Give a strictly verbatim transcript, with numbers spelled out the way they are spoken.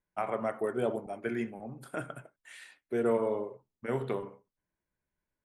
Ahora me acuerdo de abundante limón, pero me gustó.